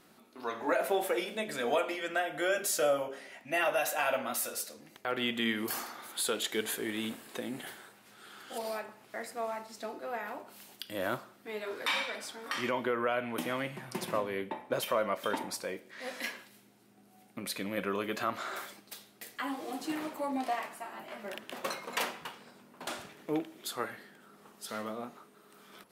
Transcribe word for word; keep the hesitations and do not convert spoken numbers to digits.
regretful for eating it because it wasn't even that good, so now that's out of my system. How do you do such good food eat thing? Well, I, first of all, I just don't go out. Yeah. I mean, I don't go to the restaurant. You don't go riding with Yummy? That's probably a, that's probably my first mistake. I'm just kidding. We had a really good time. I don't want you to record my backside ever. Oh, sorry. Sorry about that.